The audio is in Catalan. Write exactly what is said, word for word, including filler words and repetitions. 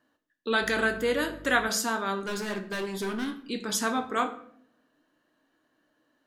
La carretera travessava el desert d'Arizona i passava prop